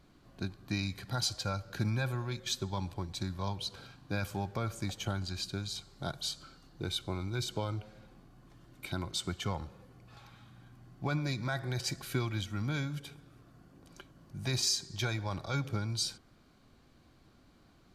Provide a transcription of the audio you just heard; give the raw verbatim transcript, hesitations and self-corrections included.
The, the capacitor can never reach the one point two volts, therefore both these transistors, that's this one and this one, cannot switch on. When the magnetic field is removed, this J one opens